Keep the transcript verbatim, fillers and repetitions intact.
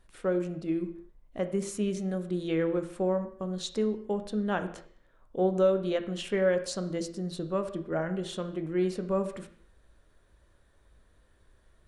frozen dew at this season of the year will form on a still autumn night, although the atmosphere at some distance above the ground is some degrees above the